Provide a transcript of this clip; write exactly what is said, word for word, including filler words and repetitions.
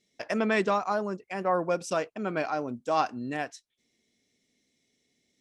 M M A dot island and our website, M M A island dot net.